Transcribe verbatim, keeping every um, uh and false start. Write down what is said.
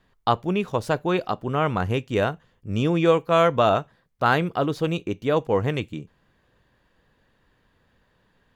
আপুনি সঁচাকৈ আপোনাৰ মাহেকীয়া নিউ ইয়ৰ্কাৰ বা টাইম আলোচনী এতিয়াও পঢ়ে নেকি?